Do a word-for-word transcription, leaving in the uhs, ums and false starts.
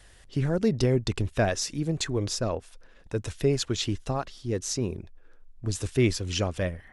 He hardly dared to confess, even to himself, that the face which he thought he had seen was the face of Javert.